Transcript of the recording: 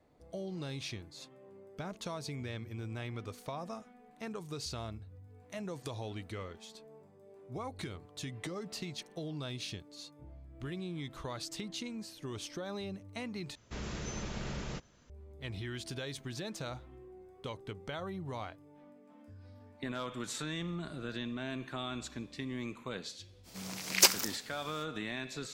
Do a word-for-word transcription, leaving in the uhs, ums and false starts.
all nations, baptizing them in the name of the Father, and of the Son, and of the Holy Ghost. Welcome to Go Teach All Nations, bringing you Christ's teachings through Australian and inter... And here is today's presenter, Doctor Barry Wright. You know, it would seem that in mankind's continuing quest to discover the answers